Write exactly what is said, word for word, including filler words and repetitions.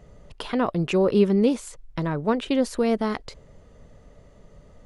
I cannot endure even this, and I want you to swear that